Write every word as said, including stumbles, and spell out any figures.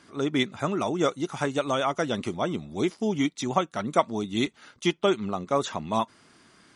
裏邊響紐約以及係日內瓦嘅人權委員會呼籲召開緊急會議，絕對唔能夠沉默。